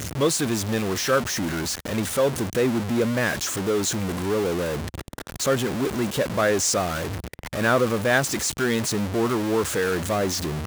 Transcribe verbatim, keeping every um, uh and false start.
Most of his men were sharpshooters, and he felt that they would be a match for those whom the guerrilla led. Sergeant Whitley kept by his side, and out of a vast experience in border warfare advised him.